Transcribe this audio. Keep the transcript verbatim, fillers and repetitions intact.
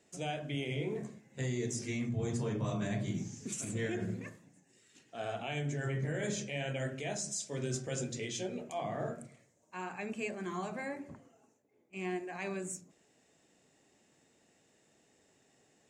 That being... Hey, it's Game Boy Toy Bob Mackey. I'm here. uh, I am Jeremy Parrish, and our guests for this presentation are... Uh, I'm Caitlin Oliver, and I was...